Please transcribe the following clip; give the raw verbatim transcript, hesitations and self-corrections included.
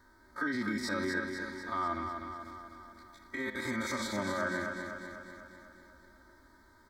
crazy detail here. Um, it became a trust fund partner.